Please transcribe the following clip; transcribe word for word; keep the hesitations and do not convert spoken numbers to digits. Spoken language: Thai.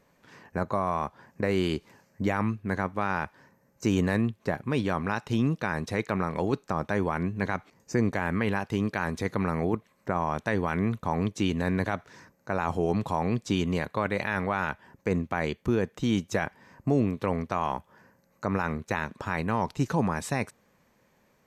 แล้วก็ได้ย้ำนะครับว่าจีนนั้นจะไม่ยอมละทิ้งการใช้กำลังอาวุธต่อไต้หวันนะครับซึ่งการไม่ละทิ้งการใช้กำลังอาวุธต่อไต้หวันของจีนนั้นนะครับกลาโหมของจีนเนี่ยก็ได้อ้างว่าเป็นไปเพื่อที่จะมุ่งตรงต่อกำลังจากภายนอกที่เข้ามาแทรก